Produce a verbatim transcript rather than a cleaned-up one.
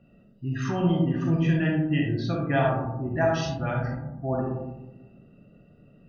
Il fournit des fonctionnalités de sauvegarde et d'archivage pour les